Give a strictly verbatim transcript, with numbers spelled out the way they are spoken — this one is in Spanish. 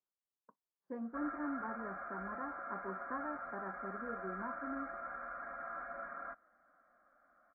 Se encuentran varias cámaras apostadas para servir de imágenes.